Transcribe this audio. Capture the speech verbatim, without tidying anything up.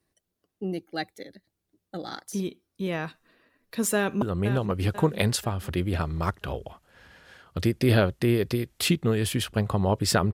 neglected a lot. Yeah, because uh, og minder om, at vi har kun ansvar for det, vi har magt over. Og det, det, her, det, det er tit noget, jeg synes, Spring kommer op i samme